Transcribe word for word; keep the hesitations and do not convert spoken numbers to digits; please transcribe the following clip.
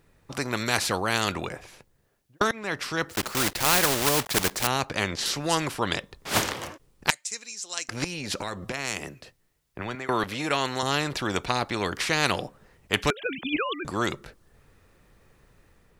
something to mess around with. During their trip, the crew tied a rope to the top and swung from it. Activities like these are banned, and when they were reviewed online through the popular channel, it put them in the group.